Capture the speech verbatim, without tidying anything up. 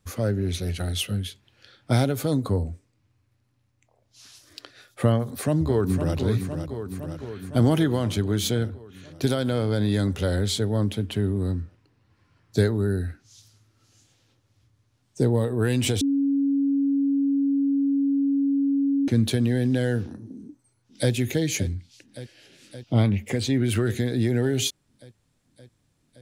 five years later, I suppose, I had a phone call from from Gordon from Bradley. Gordon, from Gordon, from Gordon, and what he wanted was, uh, did I know of any young players that wanted to, um, that were, they were, were interested in continuing their education. And because he was working at the university.